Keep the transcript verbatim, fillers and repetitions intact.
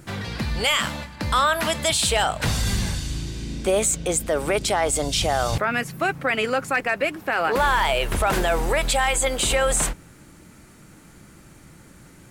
Now, on with the show. This is The Rich Eisen Show. From his footprint, he looks like a big fella. Live from The Rich Eisen Show's